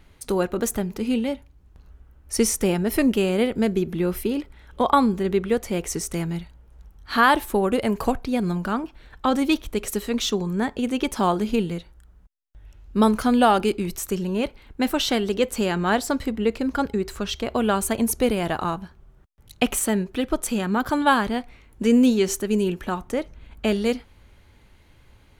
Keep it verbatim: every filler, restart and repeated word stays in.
står på bestemte hyller. Systemet fungerer med Bibliofil og andre biblioteksystemer. Her får du en kort gjennomgang av de viktigste funksjonene i digitale hyller. Man kan lage utstillinger med forskjellige temaer som publikum kan utforske og la seg inspirere av. Eksempler på tema kan være de nyeste vinylplater eller